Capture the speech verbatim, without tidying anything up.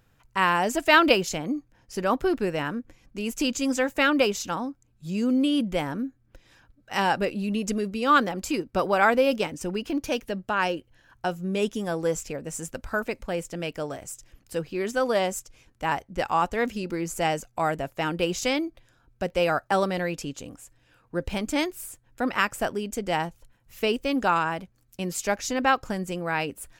as a foundation. So don't poo-poo them. These teachings are foundational. You need them, uh, but you need to move beyond them too. But what are they again? So we can take the bite of making a list here. This is the perfect place to make a list. So here's the list that the author of Hebrews says are the foundation, but they are elementary teachings. Repentance from acts that lead to death, faith in God, instruction about cleansing rites,